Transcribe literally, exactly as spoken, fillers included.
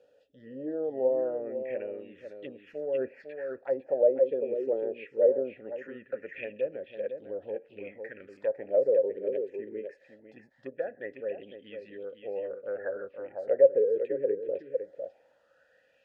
year-long kind of enforced isolation slash writer's retreat of the pandemic that we're hopefully kind of stepping out of over the next few weeks. Did, did that make writing easier or, or harder for you? So I guess a two-headed question.